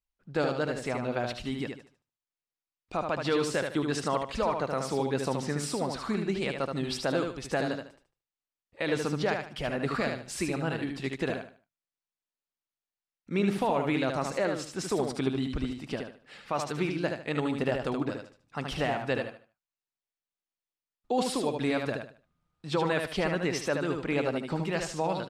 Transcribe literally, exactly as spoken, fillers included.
dödades i andra världskriget. Pappa Joseph gjorde snart klart att han såg det som sin sons skyldighet att nu ställa upp istället. Eller som Jack Kennedy själv senare uttryckte det. Min far ville att hans äldste son skulle bli politiker. Fast ville är nog inte rätta ordet. Han krävde det. Och så blev det. John F. Kennedy ställde upp redan i kongressvalet.